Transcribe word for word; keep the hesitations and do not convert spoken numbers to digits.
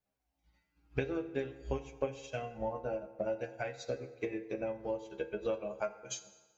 بذار دلخوش باشم مادر، بعد هشت ساله که دلم وا شده بذار راحت باشم.